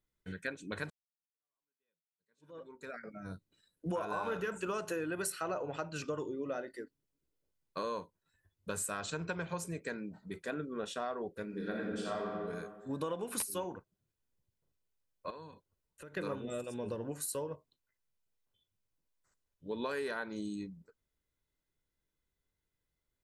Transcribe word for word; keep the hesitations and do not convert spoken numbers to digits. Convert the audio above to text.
ما كانش ما كانش ما كانش حد وده- بيقول كده على وعمرو على دياب دلوقتي لبس حلق ومحدش جرؤ يقول عليه كده. اه. بس عشان تامر حسني كان بيتكلم بمشاعره وكان بيغني بمشاعره و... وضربوه في الثورة. اه. فاكر ضربوه لما في لما ضربوه في الثورة. والله يعني